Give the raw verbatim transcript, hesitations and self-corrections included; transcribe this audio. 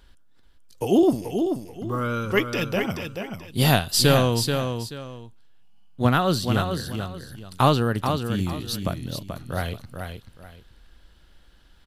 Oh, bruh. Break that down. Break that down. Yeah. So, yeah, so, so when I was when younger, I was younger, I was already confused, I was already confused by milk, right? Right. Right.